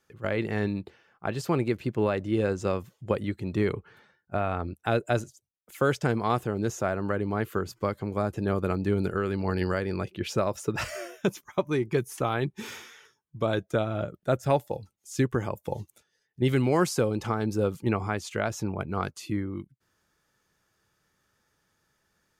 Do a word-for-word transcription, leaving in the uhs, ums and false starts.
right? And I just want to give people ideas of what you can do. Um, as, as first-time author on this side, I'm writing my first book. I'm glad to know that I'm doing the early morning writing like yourself. So that, that's probably a good sign. But uh, that's helpful, super helpful. And even more so in times of, you know, high stress and whatnot to